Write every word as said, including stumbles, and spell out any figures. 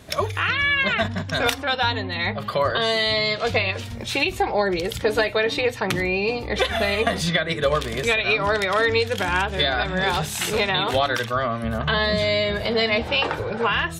Oh. Ah! So throw that in there. Of course. Um, okay, she needs some Orbeez, because like, what if she gets hungry or something? She's got to eat Orbeez. She's got to eat Orbeez, or needs a bath, or yeah. whatever else, you know? Need water to grow them, you know? Um, and then I think last